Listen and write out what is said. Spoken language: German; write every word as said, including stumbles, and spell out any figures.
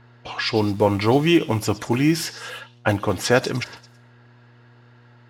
Schon Bon Jovi und The Police ein Konzert im